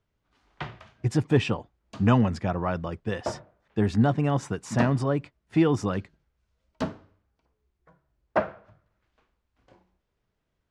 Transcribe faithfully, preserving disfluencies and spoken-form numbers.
It's official. No one's got a ride like this. There's nothing else that sounds like, feels like,